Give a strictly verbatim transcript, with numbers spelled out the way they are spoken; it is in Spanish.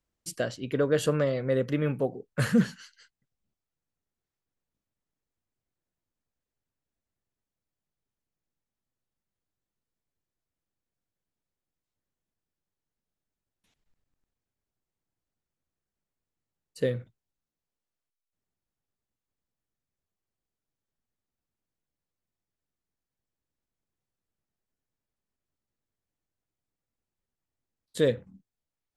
y creo que eso me, me deprime un poco. Sí, sí.